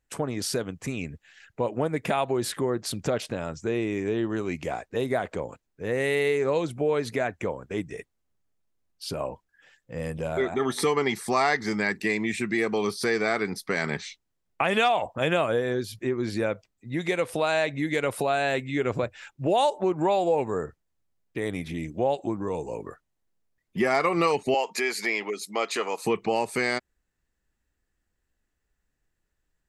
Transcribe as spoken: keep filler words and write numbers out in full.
twenty seventeen. But when the Cowboys scored some touchdowns, they they really got they got going. They those boys got going. They did. So, and uh, there, there were so many flags in that game. You should be able to say that in Spanish. I know, I know. It was it was. Uh, you get a flag. You get a flag. You get a flag. Walt would roll over. Danny G. Walt would roll over. Yeah, I don't know if Walt Disney was much of a football fan.